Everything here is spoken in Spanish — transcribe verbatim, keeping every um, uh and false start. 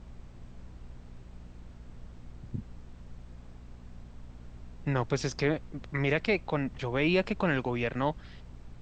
No, pues es que, mira que con, yo veía que con el gobierno